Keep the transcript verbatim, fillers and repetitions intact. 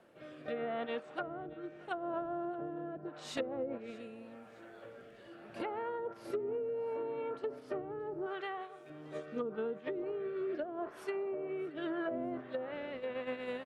And it's hard, hard to change. Can't seem to settle down with the dreams I've seen lately.